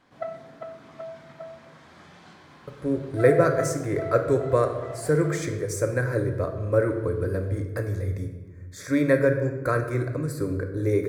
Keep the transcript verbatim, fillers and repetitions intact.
ꯂꯩꯕꯥꯛ ꯑꯁꯤꯒꯤ ꯑꯇꯣꯞꯄ ꯁꯔꯨꯛꯁꯤꯡꯒ ꯁꯝꯅꯍꯜꯂꯤꯕ ꯃꯔꯨꯑꯣꯏꯕ ꯂꯝꯕꯤ ꯑꯅꯤ ꯂꯩꯔꯤ꯫ ꯁ꯭ꯔꯤꯅꯒꯔꯕꯨ ꯀꯥꯔꯒꯤꯜ ꯑꯃꯁꯨꯡ ꯂꯦꯍ